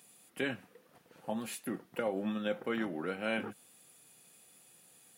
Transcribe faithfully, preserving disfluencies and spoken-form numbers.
Han styrta om ned på jordet her.